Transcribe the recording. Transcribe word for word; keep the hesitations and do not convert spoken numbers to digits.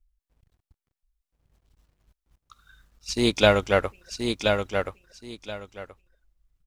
Sí, claro, claro. Sí, claro, claro. Sí, claro, claro.